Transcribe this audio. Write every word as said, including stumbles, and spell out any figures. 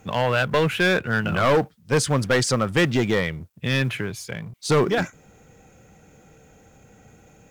all that bullshit, or no? Nope. This one's based on a video game. Interesting. So yeah.